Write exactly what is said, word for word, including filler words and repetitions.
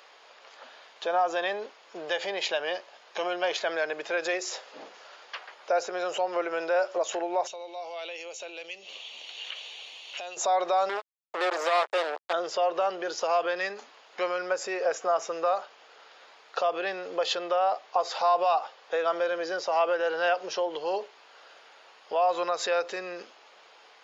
Cenazenin defin işlemi, gömülme işlemlerini bitireceğiz. Dersimizin son bölümünde Resulullah sallallahu aleyhi ve sellemin Ensardan bir zatın, Ensardan bir sahabenin gömülmesi esnasında kabrin başında ashaba, Peygamberimizin sahabelerine yapmış olduğu vaaz-ı nasihatin